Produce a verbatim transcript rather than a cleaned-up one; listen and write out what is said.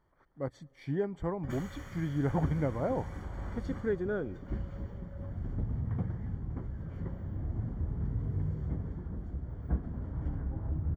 마치 지엠처럼 몸집 줄이기를 하고 있나봐요. 캐치프레이즈는